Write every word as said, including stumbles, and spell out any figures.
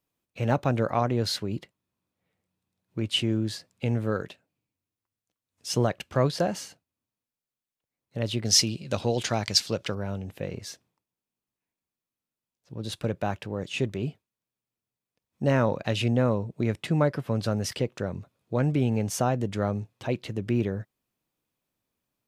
And up under Audio Suite, we choose Invert. Select Process, and as you can see, the whole track is flipped around in phase. So we'll just put it back to where it should be. Now, as you know, we have two microphones on this kick drum, one being inside the drum, tight to the beater,